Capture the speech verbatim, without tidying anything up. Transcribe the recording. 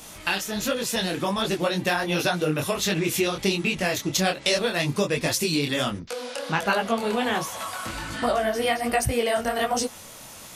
Ascensores Cener, con más de cuarenta años dando el mejor servicio, te invita a escuchar Herrera en COPE Castilla y León. Marta Alarcón, muy buenas. Muy buenos días. En Castilla y León tendremos